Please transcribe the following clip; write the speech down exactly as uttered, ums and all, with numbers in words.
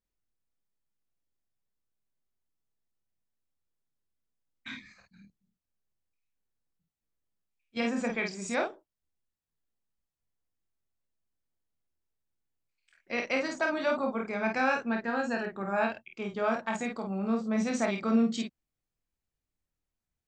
¿Y haces ejercicio? E eso está muy loco porque me acaba me acabas de recordar que yo hace como unos meses salí con un chi